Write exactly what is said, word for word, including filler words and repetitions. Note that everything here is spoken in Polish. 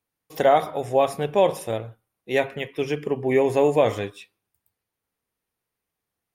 strach o własny portfel, jak niektórzy próbują zauważyć